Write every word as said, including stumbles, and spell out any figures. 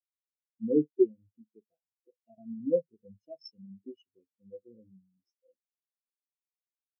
Molte antiche carte erano inoltre concesse in anticipo al fondatore del monastero.